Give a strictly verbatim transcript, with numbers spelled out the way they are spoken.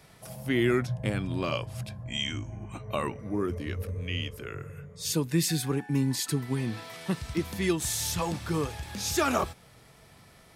feared and loved. You are worthy of neither. So this is what it means to win. It feels so good. Shut up!